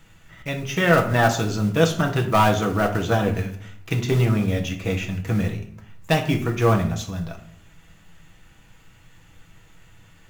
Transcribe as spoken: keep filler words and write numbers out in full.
and chair of NASA's Investment Advisor Representative Continuing Education Committee. Thank you for joining us, Linda.